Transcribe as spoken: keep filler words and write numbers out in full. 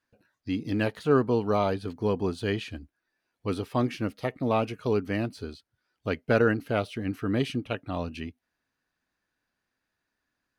The inexorable rise of globalization was a function of technological advances like better and faster information technology